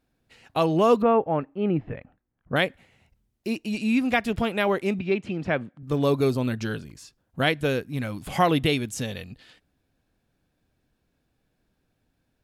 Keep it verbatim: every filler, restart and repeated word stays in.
A logo on anything, right? You even got to a point now where N B A teams have the logos on their jerseys, right? The, you know, Harley Davidson and